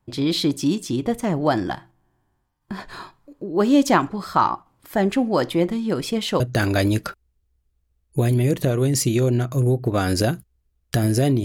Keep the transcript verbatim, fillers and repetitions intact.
直是急急地在问了。我也讲不好，反正我觉得有些手。Tanganyika wanyuma y'urutaro rw'ensi yona urwo kubanza Tanzania